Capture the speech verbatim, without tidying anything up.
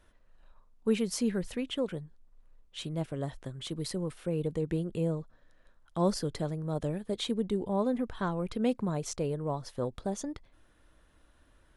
We should see her three children. She never left them, she was so afraid of their being ill, also telling Mother that she would do all in her power to make my stay in Rossville pleasant.